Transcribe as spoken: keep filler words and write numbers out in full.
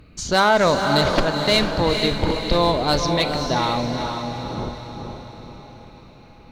Cesaro nel frattempo debuttò a SmackDown.